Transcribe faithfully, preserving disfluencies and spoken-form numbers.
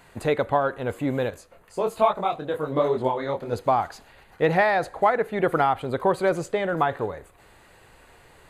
and take apart in a few minutes. So let's talk about the different modes while we open this box. It has quite a few different options. Of course, it has a standard microwave.